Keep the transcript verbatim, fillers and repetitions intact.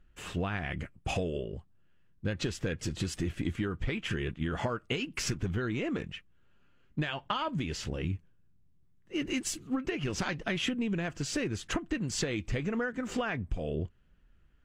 flag pole. That just, that's just, if, if you're a patriot, your heart aches at the very image. Now, obviously, it, it's ridiculous. I, I shouldn't even have to say this. Trump didn't say, take an American flagpole